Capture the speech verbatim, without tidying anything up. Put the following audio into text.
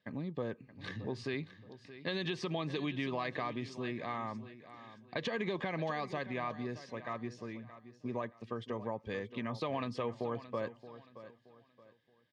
but we'll see. And then just some ones that we do like, obviously. Um, I tried to go kind of more outside the obvious, like obviously we like the first overall pick, you know, so on and so forth. But